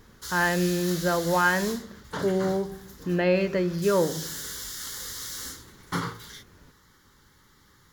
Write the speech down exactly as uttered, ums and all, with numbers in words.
I'm the one who made you.